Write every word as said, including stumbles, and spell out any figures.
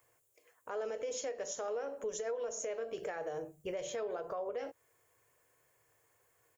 A la mateixa cassola poseu la ceba picada i deixeu-la coure